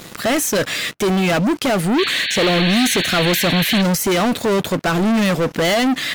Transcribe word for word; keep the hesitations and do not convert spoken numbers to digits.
presse tenu à Bukavu. Selon lui, ces travaux seront financés entre autres par l'Union européenne,